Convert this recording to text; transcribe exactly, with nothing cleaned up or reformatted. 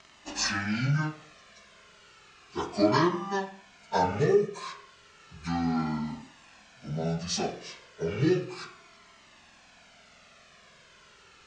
Feeling, il y a quand même un manque de... Comment on dit ça? Un manque